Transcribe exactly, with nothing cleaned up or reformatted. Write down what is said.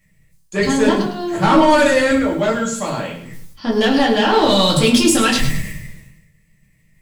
Dixon, hello. Come on in. The weather's fine. Hello, hello. Thank you so much